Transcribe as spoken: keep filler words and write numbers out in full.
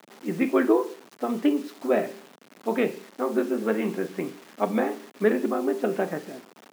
Is equal to something square. Okay, now this is very interesting. अब मैं मेरे दिमाग में चलता कैसे है,